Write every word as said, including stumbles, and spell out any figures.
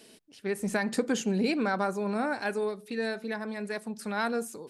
ich will jetzt nicht sagen typischem Leben, aber so, ne? Also viele, viele haben ja ein sehr funktionales